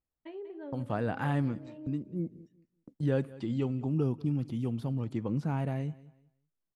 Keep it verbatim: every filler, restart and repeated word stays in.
Đấy bây giờ Không người ta phải là ai mà nghe. giờ chị dùng cũng được, nhưng mà chị dùng xong rồi chị vẫn sai đây.